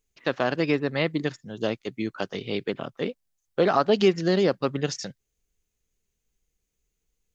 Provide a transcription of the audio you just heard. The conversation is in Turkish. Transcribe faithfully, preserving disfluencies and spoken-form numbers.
Bir seferde gezemeyebilirsin. Özellikle Büyükada'yı, Heybeliada'yı. Böyle ada gezileri yapabilirsin.